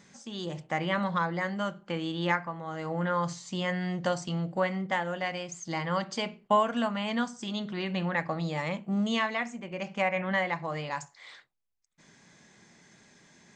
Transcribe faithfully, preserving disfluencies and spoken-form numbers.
Sí, estaríamos hablando, te diría como de unos ciento cincuenta dólares la noche, por lo menos sin incluir ninguna comida, ¿eh? Ni hablar si te querés quedar en una de las bodegas.